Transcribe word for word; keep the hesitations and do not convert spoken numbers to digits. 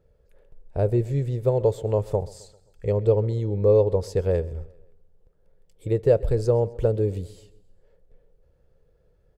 avait vu vivant dans son enfance et endormi ou mort dans ses rêves. Il était à présent plein de vie.